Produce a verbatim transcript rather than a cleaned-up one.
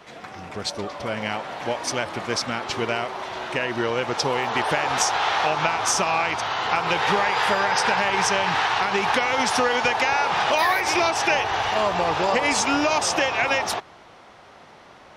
And Bristol playing out what's left of this match without Gabriel Ibitoye in defence on that side, and the great for Esterhuizen, and he goes through the gap. Oh, he's lost it! Oh my God! He's lost it, and it's